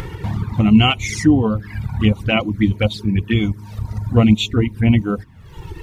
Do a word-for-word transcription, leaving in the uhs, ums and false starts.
but I'm not sure if that would be the best thing to do, running straight vinegar